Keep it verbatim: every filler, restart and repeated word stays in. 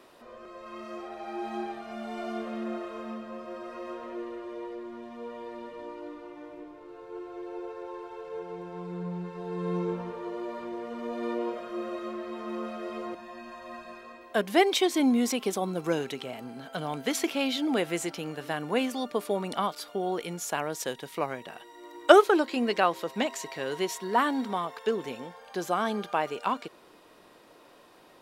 Adventures in Music is on the road again, and on this occasion we're visiting the Van Wezel Performing Arts Hall in Sarasota, Florida. Overlooking the Gulf of Mexico, this landmark building, designed by the architect